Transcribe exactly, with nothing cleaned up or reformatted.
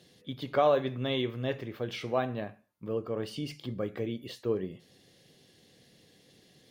І тікали від неї в нетрі фальшування великоросійські байкарі історії.